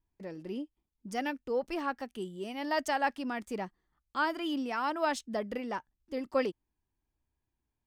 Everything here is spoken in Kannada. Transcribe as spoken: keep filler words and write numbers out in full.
ರಲ್ರೀ, ಜನಕ್ ಟೋಪಿ ಹಾಕಕ್ಕೆ ಏನೆಲ್ಲ ಚಾಲಾಕಿ ಮಾಡ್ತೀರ, ಆದ್ರೆ ಇಲ್ಯಾರೂ ಅಷ್ಟ್ ದಡ್ರಿಲ್ಲ, ತಿಳ್ಕೊಳಿ.